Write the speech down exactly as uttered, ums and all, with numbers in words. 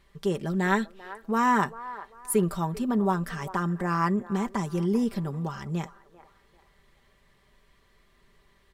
สังเกตแล้วนะว่าสิ่งของที่มันวางขายตามร้านแม้แต่เยลลี่ขนมหวานเนี่ย